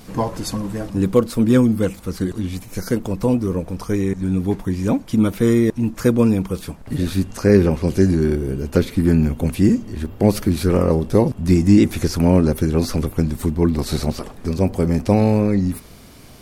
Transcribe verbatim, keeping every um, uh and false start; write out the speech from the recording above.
Les portes sont ouvertes. Les portes sont bien ouvertes parce que j'étais très content de rencontrer le nouveau président qui m'a fait une très bonne impression. Je suis très enchanté de la tâche qu'il vient de me confier. Je pense qu'il sera à la hauteur d'aider efficacement la Fédération centrafricaine de football dans ce sens-là. Dans un premier temps, il